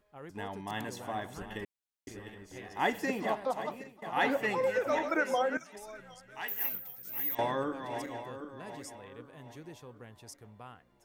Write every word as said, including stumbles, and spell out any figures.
now minus five for K. I think, I think, I think we are legislative and judicial branches combined.